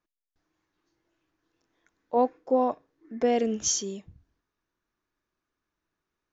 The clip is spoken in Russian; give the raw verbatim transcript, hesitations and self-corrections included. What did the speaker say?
окко бернси